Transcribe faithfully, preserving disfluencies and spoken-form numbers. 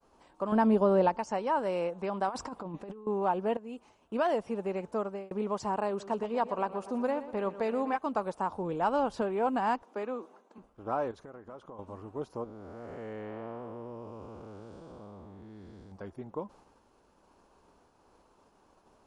Con un amigo de la casa ya, de, de Onda Vasca, con Peru Alberdi. Iba a decir director de Bilbo Zaharra Euskaltegia por la costumbre, pero Peru me ha contado que está jubilado. Sorionak, Peru. Bai, eskerrik asko, por supuesto. Eh, treinta y cinco.